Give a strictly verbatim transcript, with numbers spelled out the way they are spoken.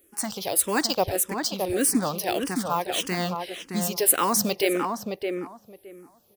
Tatsächlich aus heutiger Perspektive müssen wir uns ja auch die Frage stellen, wie sieht es aus mit dem